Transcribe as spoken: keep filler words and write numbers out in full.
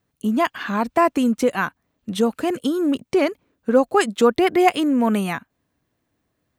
ᱤᱧᱟᱹᱜ ᱦᱟᱨᱛᱟ ᱛᱤᱧᱡᱟᱹᱜᱼᱟ ᱡᱚᱠᱷᱚᱱ ᱤᱧ ᱢᱤᱫᱴᱟᱝ ᱨᱚᱠᱚᱡ ᱡᱚᱴᱮᱫ ᱨᱮᱭᱟᱜ ᱤᱧ ᱢᱚᱱᱮᱭᱟ ᱾